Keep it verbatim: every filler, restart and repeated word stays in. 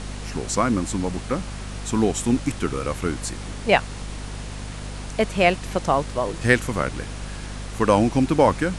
slå seg mens hun var borte, så låste hun ytterdøra fra utsiden. Ja. Et helt fatalt valg. Helt forferdelig. For da hun kom tilbake,